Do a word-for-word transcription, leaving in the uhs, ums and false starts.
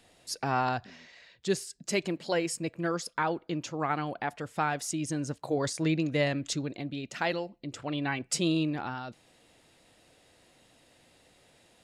Uh, just taken place. Nick Nurse out in Toronto after five seasons, of course, leading them to an N B A title in twenty nineteen. Uh,